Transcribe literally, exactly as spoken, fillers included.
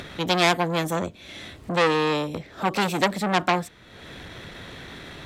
Y tenía la confianza de, de ok, si tengo que hacer una pausa.